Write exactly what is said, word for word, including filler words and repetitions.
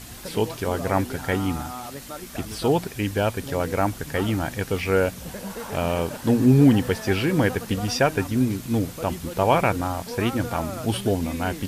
пятьсот килограмм кокаина. пятьсот, ребята, килограмм кокаина. Это же, э, ну, уму непостижимо. Это пятьдесят один, ну, там, товара на, в среднем, там, условно, на